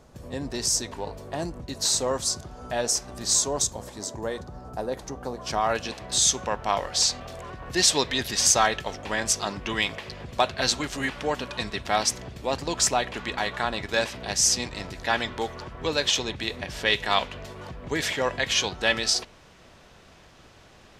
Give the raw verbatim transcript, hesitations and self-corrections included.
in this sequel, and it serves as the source of his great electrically charged superpowers. This will be the site of Gwen's undoing, but as we've reported in the past, what looks like to be iconic death as seen in the comic book will actually be a fake out, with her actual demise